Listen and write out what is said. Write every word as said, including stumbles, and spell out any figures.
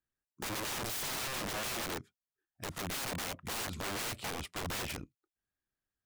They allow the fire of our life and forget about God's miraculous provision.